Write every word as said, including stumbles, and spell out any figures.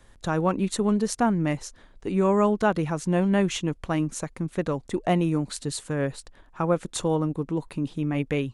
But I want you to understand, miss, that your old daddy has no notion of playing second fiddle to any youngster's first, however tall and good-looking he may be.